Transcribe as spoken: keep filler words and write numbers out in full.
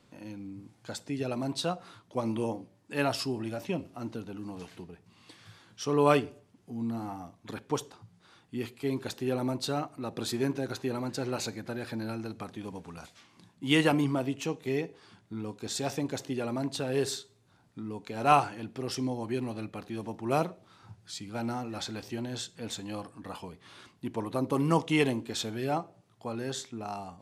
en Castilla-La Mancha cuando era su obligación antes del uno de octubre. Solo hay una respuesta, y es que en Castilla-La Mancha, la presidenta de Castilla-La Mancha es la secretaria general del Partido Popular. Y ella misma ha dicho que lo que se hace en Castilla-La Mancha es lo que hará el próximo gobierno del Partido Popular si gana las elecciones el señor Rajoy. Y por lo tanto no quieren que se vea cuál es la